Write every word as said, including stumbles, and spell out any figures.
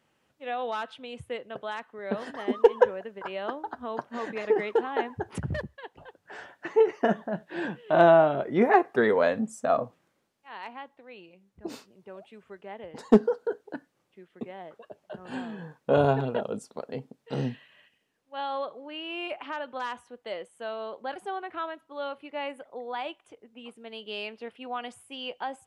you know, watch me sit in a black room and enjoy the video. Hope hope you had a great time. uh, you had three wins, so. Yeah, I had three. Don't don't you forget it. Don't you forget. Oh, no. uh, that was funny. Well, we had a blast with this, so let us know in the comments below if you guys liked these mini games or if you want to see us